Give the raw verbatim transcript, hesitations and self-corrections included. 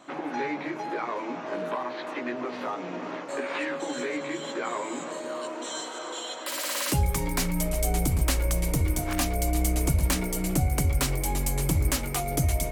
who laid him down and basked him in the sun, the few who laid him down.